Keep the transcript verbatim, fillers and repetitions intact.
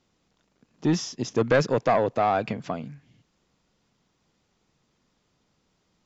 This is the best Otak Otak I can find.